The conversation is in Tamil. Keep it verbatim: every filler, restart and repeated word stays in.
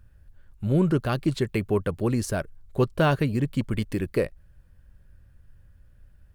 மூன்று காக்கிச் சட்டை போட்ட போலீஸார் கொத்தாக இறுக்கிப் பிடித்திருக்க.